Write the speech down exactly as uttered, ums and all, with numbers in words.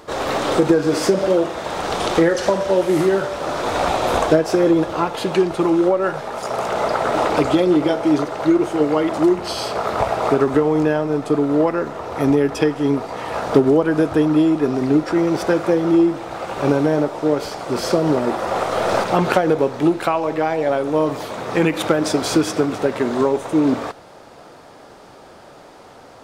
But there's a simple air pump over here. That's adding oxygen to the water. Again, you got these beautiful white roots that are going down into the water, and they're taking the water that they need and the nutrients that they need, and then of course the sunlight. I'm kind of a blue collar guy, and I love inexpensive systems that can grow food.